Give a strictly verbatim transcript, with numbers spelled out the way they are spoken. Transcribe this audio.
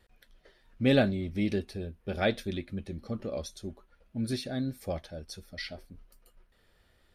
Melanie wedelte bereitwillig mit dem Kontoauszug, um sich einen Vorteil zu verschaffen.